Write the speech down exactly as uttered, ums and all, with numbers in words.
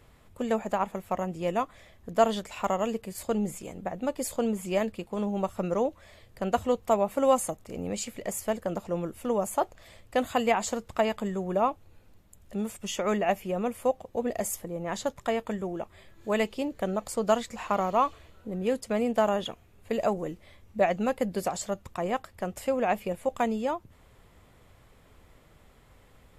كل وحده عارفه الفران ديالها درجه الحراره اللي كيسخن مزيان. بعد ما كيسخن مزيان كيكونوا هما خمروا، كندخلوا الطاوه في الوسط، يعني ماشي في الاسفل، كندخلوهم في الوسط. كنخلي عشر دقائق الاولى بشعول العافيه من الفوق ومن الاسفل، يعني عشر دقائق الاولى، ولكن كنقصوا درجه الحراره ل مية وثمانين درجه في الاول. بعد ما كدوز عشر دقائق كنطفيو العافيه الفوقانيه